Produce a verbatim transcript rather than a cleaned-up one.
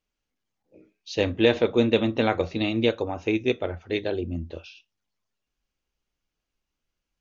Se emplea frecuentemente en la cocina india como aceite para freír alimentos.